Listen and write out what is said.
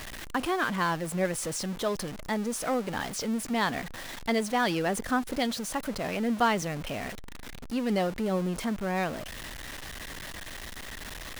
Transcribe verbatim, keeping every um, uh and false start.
I cannot have his nervous system jolted and disorganized in this manner, and his value as a confidential secretary and adviser impaired, even though it be only temporarily.